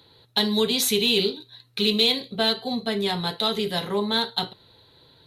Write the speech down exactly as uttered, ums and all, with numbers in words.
En morir Ciril, Climent va acompanyar Metodi de Roma a